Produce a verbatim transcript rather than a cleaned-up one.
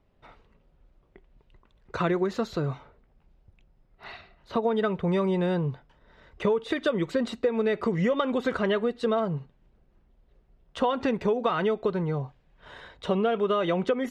가려고 했었어요. 석원이랑 동영이는 겨우 칠 점 육 센티미터 때문에 그 위험한 곳을 가냐고 했지만 저한텐 겨우가 아니었거든요. 전날보다 영 점 일